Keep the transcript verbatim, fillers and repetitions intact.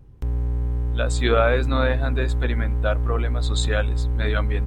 Las ciudades no dejan de experimentar problemas sociales, medioambientales